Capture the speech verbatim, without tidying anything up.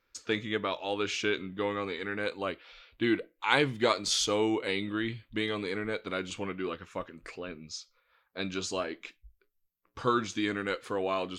thinking about all this shit and going on the internet. Like, dude, I've gotten so angry being on the internet that I just want to do like a fucking cleanse and just like purge the internet for a while, just